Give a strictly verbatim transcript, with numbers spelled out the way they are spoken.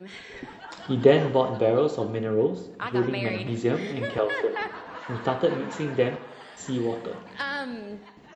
He then bought barrels of minerals, including magnesium and calcium, and started mixing them with seawater. Um...